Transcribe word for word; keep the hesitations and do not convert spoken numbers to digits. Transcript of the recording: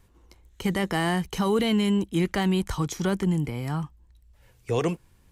게다가 겨울에는 일감이 더 줄어드는데요. 여름